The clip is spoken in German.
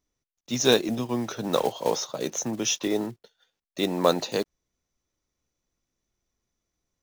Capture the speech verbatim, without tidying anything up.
Diese Erinnerungen können auch aus Reizen bestehen, denen man täglich